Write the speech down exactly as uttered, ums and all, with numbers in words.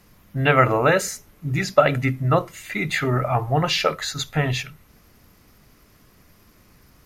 Nevertheless, this bike did not feature a monoshock suspension.